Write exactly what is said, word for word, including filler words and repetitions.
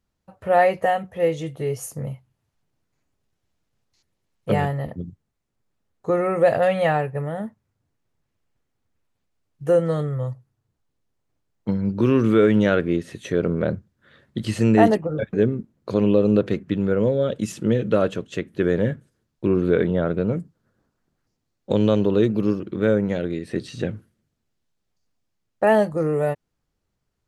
Pride and Prejudice mi? Evet. Yani Gurur ve Ön Yargı mı? The Nun mu? Hmm, Gurur ve Önyargı'yı seçiyorum ben. İkisini de Ben de hiç gurur. bilmedim. Konularını da pek bilmiyorum ama ismi daha çok çekti beni. Gurur ve Önyargı'nın. Ondan dolayı Gurur ve Önyargı'yı seçeceğim. Ben de gurur ve